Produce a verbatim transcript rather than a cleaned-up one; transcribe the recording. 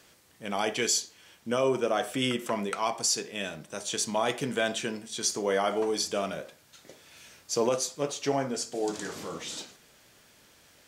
And I just know that I feed from the opposite end. That's just my convention. It's just the way I've always done it. So let's let's join this board here first.